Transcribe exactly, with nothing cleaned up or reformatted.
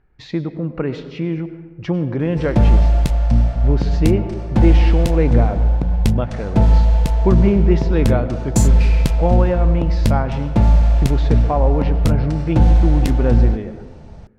sido com o prestígio de um grande artista. Você deixou um legado. Bacana. Por meio desse legado, Pecu, qual é a mensagem que você fala hoje para a juventude brasileira?